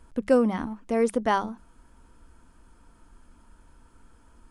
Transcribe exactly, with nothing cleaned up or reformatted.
But go now, there is the bell.